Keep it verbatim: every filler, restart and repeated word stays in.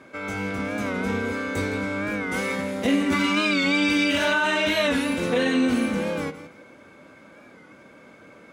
Indeed, I am pen